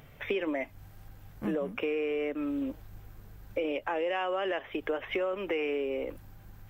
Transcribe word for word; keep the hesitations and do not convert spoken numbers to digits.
firme, uh-huh. lo que eh, agrava la situación de,